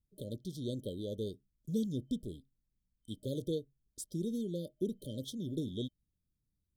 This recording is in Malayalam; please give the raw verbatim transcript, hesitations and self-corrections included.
കണക്ട് ചെയ്യാൻ കഴിയാതെ ഞാൻ ഞെട്ടിപ്പോയി. ഇക്കാലത്ത് സ്ഥിരതയുള്ള ഒരു കണക്ഷൻ ഇവിടെ ഇല്ലല്ലോ.